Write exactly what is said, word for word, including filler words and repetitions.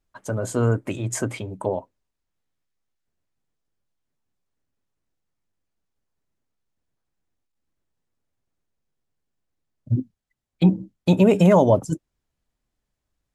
真的是第一次听过。因因因为因为我自